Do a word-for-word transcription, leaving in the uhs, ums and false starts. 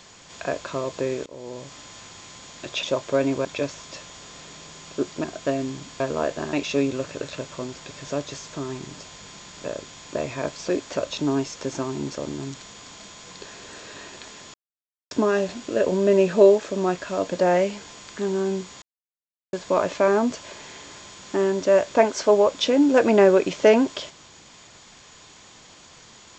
a car boot or a shop or anywhere, just then like that. Make sure you look at the clip-ons, because I just find that they have such nice designs on them. It's my little mini haul from my car bidet, and um, this is what I found. And uh, thanks for watching. Let me know what you think.